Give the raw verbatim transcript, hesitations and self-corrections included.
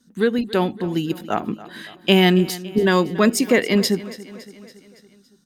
really don't believe them. And, you know, once you get into